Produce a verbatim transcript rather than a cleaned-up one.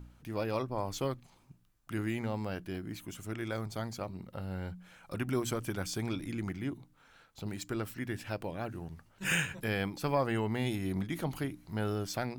De var i Aalborg, og så blev vi enige om, at øh, vi skulle selvfølgelig lave en sang sammen. Øh, og det blev så til deres single Ild i mit liv, som I spiller flittigt her på radioen. øh, så var vi jo med i Melodi Grand Prix med sangen